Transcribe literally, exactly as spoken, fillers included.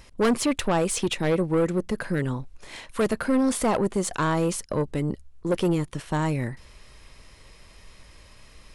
Once or twice he tried a word with the colonel, for the colonel sat with his eyes open, looking at the fire.